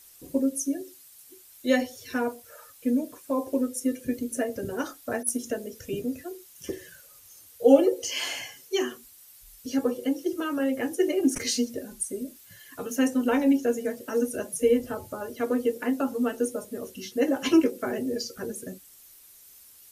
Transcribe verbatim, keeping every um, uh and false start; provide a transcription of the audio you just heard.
produziert. Ja, ich habe genug vorproduziert für die Zeit danach, falls ich dann nicht reden kann. Und ja, ich habe euch endlich mal meine ganze Lebensgeschichte erzählt. Aber das heißt noch lange nicht, dass ich euch alles erzählt habe, weil ich habe euch jetzt einfach nur mal das, was mir auf die Schnelle eingefallen ist, alles erzählt.